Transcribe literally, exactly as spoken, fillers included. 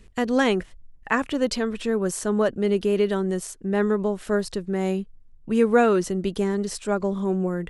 At length, after the temperature was somewhat mitigated on this memorable first of May, we arose and began to struggle homeward.